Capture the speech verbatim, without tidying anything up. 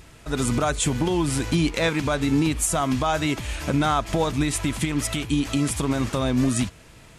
Braću Blues i Everybody Needs Somebody na podlisti filmske i instrumentalne muzike.